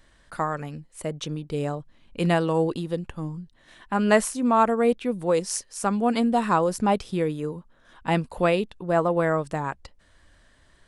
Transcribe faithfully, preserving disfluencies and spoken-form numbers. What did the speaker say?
"Carling," said Jimmie Dale, in a low, even tone, "unless you moderate your voice, someone in the house might hear you. I am quite well aware of that."